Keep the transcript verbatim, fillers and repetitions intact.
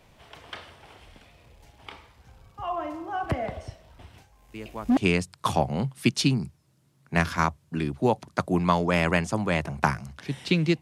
Oh, I love it. เรียกว่าเคสของ phishing นะครับหรือพวกตระกูล malware ransomware ต่างๆ phishing ที่